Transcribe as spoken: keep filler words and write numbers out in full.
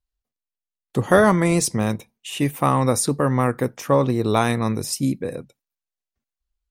To her amazement, she found a supermarket trolley lying on the seabed.